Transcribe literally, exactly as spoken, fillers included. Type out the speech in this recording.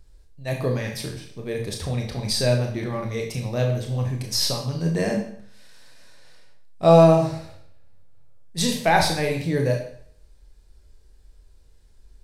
necromancers. Leviticus twenty twenty-seven, Deuteronomy eighteen eleven is one who can summon the dead. Uh, it's just fascinating here that